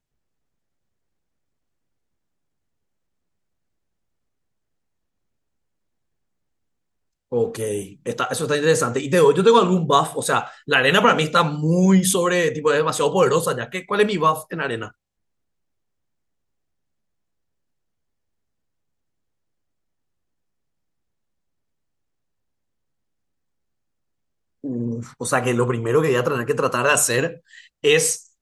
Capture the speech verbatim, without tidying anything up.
Ok, está, eso está interesante. Y te digo, yo tengo algún buff, o sea, la arena para mí está muy sobre, tipo, es demasiado poderosa ya. ¿Qué, cuál es mi buff en arena? Uf, o sea que lo primero que voy a tener que tratar de hacer es